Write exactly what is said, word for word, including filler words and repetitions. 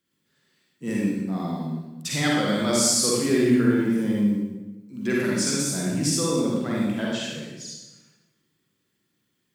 in um, Tampa, unless, Sophia, you heard anything different since then, he's still in the playing catch phase.